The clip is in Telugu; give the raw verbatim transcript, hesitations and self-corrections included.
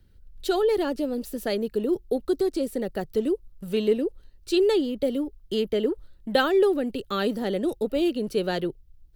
చోళ రాజవంశ సైనికులు ఉక్కుతో చేసిన కత్తులు, విల్లులు, చిన్న ఈటెలు, ఈటెలు, డాళ్లు వంటి ఆయుధాలను ఉపయోగించేవారు.